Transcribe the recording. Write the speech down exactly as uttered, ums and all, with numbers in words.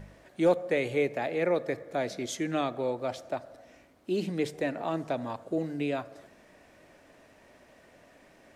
jottei heitä erotettaisi synagogasta, ihmisten antama kunnia